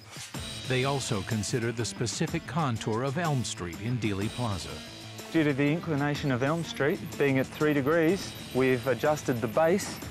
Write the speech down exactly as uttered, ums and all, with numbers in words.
They also considered the specific contour of Elm Street in Dealey Plaza. Due to the inclination of Elm Street being at three degrees, we've adjusted the base